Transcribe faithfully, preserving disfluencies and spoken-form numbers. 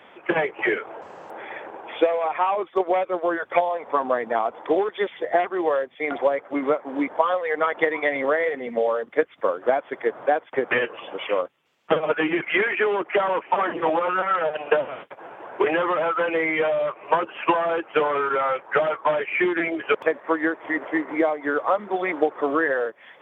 Thank you. So uh, how's the weather where you're calling from right now? It's gorgeous everywhere. It seems like we we finally are not getting any rain anymore in Pittsburgh. That's a good that's good news for sure. Uh, the usual California weather, and uh, we never have any uh, mudslides or uh, drive-by shootings. For your for, you know, your unbelievable career,